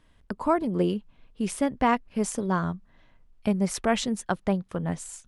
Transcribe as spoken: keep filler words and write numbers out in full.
Accordingly, he sent back his salam and expressions of thankfulness.